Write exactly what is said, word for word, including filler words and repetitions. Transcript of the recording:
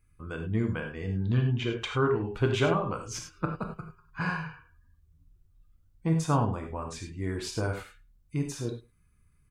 And then a new man in Ninja Turtle pajamas. It's only once a year, Steph. It's a